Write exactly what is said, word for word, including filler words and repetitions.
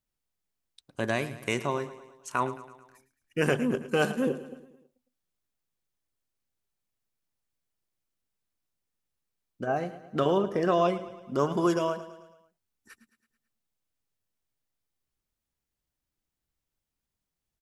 Ở đấy thế thôi, xong. Đấy, đố thế thôi, đố vui thôi.